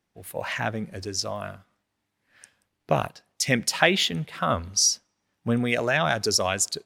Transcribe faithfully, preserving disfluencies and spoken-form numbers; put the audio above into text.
or for having a desire. But temptation comes when we allow our desires to,